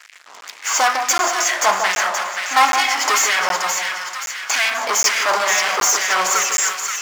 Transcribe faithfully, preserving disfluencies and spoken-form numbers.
seventeen nineteen fifty-seven ten is to forty-nine is to forty-six